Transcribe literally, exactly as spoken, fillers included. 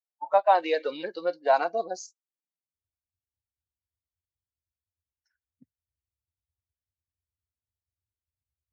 मौका कहाँ दिया तुमने, तुम्हें तो जाना था बस।